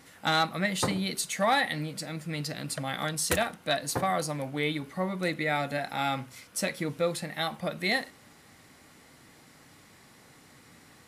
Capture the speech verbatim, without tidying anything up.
Um, I'm actually yet to try it and yet to implement it into my own setup, but as far as I'm aware, you'll probably be able to um, tick your built-in output there.